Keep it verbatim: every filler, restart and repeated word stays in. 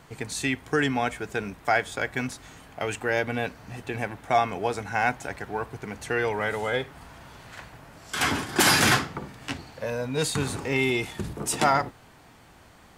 You can see pretty much within five seconds I was grabbing it. It didn't have a problem. It wasn't hot. I could work with the material right away. And this is a top